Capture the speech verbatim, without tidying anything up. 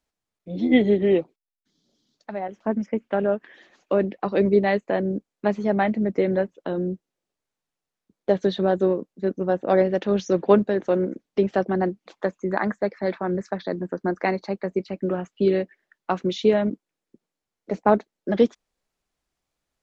Aber ja, das freut mich richtig dolle. Und auch irgendwie nice dann, was ich ja meinte mit dem, dass, ähm, dass du schon mal so, so was organisatorisch, so Grundbild, so ein Dings, dass man dann, dass diese Angst wegfällt vor einem Missverständnis, dass man es gar nicht checkt, dass sie checken, du hast viel auf dem Schirm. Das baut eine richtig